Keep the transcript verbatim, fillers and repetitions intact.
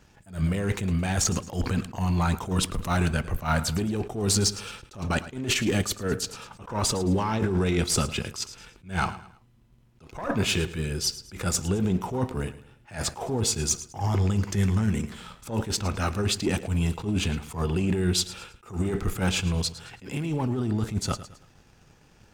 an American massive open online course provider that provides video courses taught by industry experts across a wide array of subjects. Now, the partnership is because Living Corporate has courses on LinkedIn Learning focused on diversity, equity, and inclusion for leaders, career professionals, and anyone really looking to